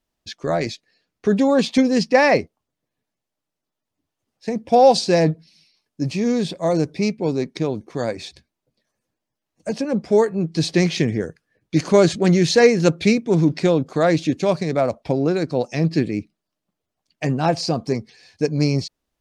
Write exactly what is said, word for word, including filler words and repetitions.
Christ perdures to this day. Saint Paul said, the Jews are the people that killed Christ. That's an important distinction here, because when you say the people who killed Christ, you're talking about a political entity and not something that means